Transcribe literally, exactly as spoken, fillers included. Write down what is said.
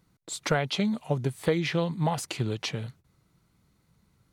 Stretching of the facial musculature.